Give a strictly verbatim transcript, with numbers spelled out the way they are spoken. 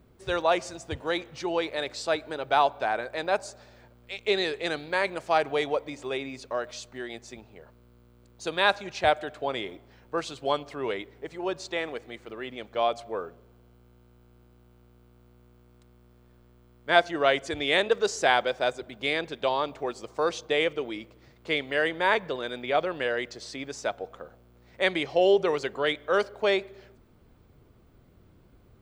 their license, the great joy and excitement about that. And that's in a, in a magnified way what these ladies are experiencing here. So Matthew chapter twenty-eight, verses one through eight. If you would stand with me for the reading of God's word. Matthew writes, "In the end of the Sabbath, as it began to dawn towards the first day of the week, came Mary Magdalene and the other Mary to see the sepulchre. And behold, there was a great earthquake,